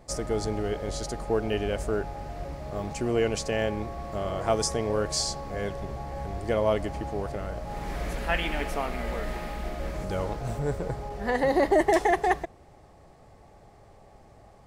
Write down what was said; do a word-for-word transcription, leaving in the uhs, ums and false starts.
that goes into it, and it's just a coordinated effort um, to really understand uh, how this thing works, and, and we've got a lot of good people working on it. So how do you know it's all going to work? Don't.